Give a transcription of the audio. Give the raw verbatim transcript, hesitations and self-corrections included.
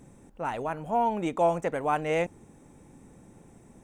หลายวันพ่องดีกองเจ็ดแปดวันเอง